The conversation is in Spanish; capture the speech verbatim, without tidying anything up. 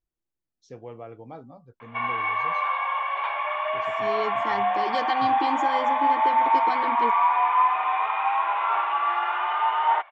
se vuelva algo mal, ¿no? Dependiendo de los dos. Eso sí, exacto. Yo también pienso eso, fíjate, porque cuando empecé